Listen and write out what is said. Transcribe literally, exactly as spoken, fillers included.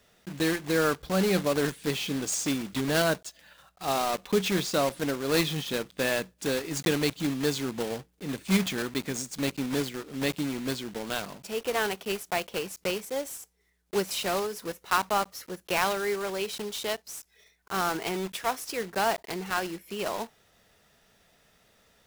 there there are plenty of other fish in the sea. Do not uh, put yourself in a relationship that uh, is going to make you miserable in the future because it's making miser making you miserable now. Take it on a case-by-case basis with shows, with pop-ups, with gallery relationships, um, and trust your gut and how you feel.